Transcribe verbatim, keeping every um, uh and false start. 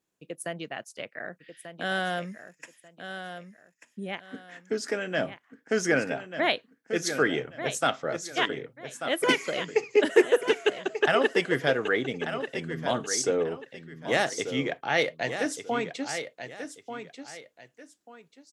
We could send you that sticker. We could send you that um, sticker. We could send you that um, sticker. Yeah. Um, Who's gonna know? Yeah. Who's gonna Who's know? Know? Right. It's for you. Right. It's not for us. It's yeah. for you. Right. It's not exactly. For exactly. I don't think we've had a rating in, I don't think in we've months. Had a rating. So I don't think we've had yeah, if you, I at yeah, this point, you, just I, at this point, just at this point, just.